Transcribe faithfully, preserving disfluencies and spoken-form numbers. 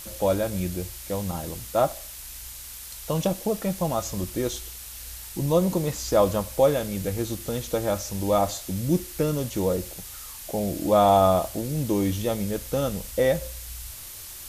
poliamida, que é o nylon, tá? Então, de acordo com a informação do texto, o nome comercial de uma poliamida resultante da reação do ácido butanodioico com o um dois diaminetano é